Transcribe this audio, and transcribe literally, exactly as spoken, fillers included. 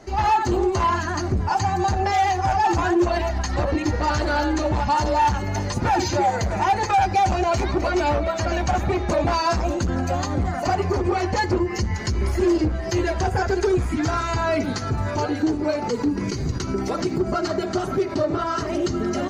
What you could find at the plastic for mine.